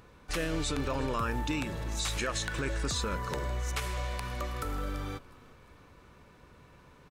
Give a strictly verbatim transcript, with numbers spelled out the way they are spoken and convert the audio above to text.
Sales and online deals. Just click the circle.